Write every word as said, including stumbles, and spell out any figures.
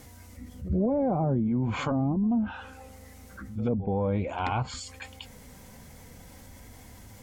"Where are you from?" the boy asked.